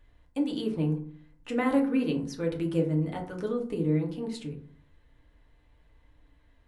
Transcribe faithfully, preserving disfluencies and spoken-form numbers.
In the evening, dramatic readings were to be given at the Little Theatre in King Street.